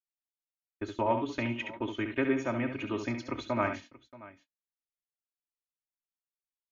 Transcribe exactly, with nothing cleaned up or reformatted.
Pessoal docente que possui credenciamento de docentes profissionais.